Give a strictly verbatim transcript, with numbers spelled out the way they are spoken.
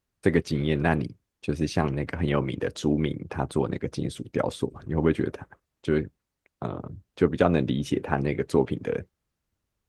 这个经验，那你就是像那个很有名的朱铭，他做那个金属雕塑，你会不会觉得他就呃就比较能理解他那个作品的